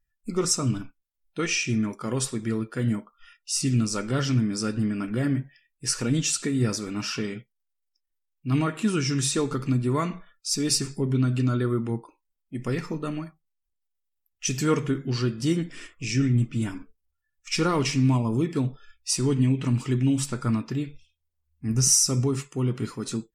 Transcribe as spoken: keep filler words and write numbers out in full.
и Гарсоне, тощий и мелкорослый белый конек, с сильно загаженными задними ногами и с хронической язвой на шее. На маркизу Жюль сел как на диван, свесив обе ноги на левый бок, и поехал домой. Четвертый уже день Жюль не пьян. Вчера очень мало выпил, сегодня утром хлебнул стакана три, да с собой в поле прихватил